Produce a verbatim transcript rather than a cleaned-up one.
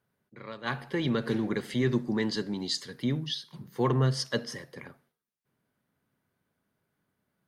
Redacta i mecanografia documents administratius, informes, etcètera.